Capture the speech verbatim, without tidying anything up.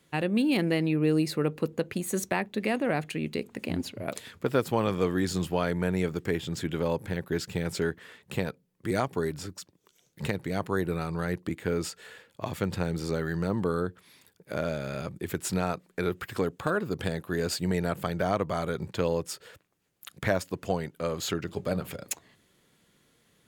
anatomy, and then you really sort of put the pieces back together after you take the cancer out. But that's one of the reasons why many of the patients who develop pancreas cancer can't be operated, can't be operated on, right? Because oftentimes, as I remember, uh, if it's not in a particular part of the pancreas, you may not find out about it until it's past the point of surgical benefit.